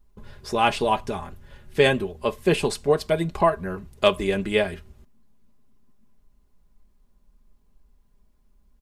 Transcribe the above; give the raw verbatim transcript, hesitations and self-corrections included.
slash locked on. FanDuel, official sports betting partner of the N B A.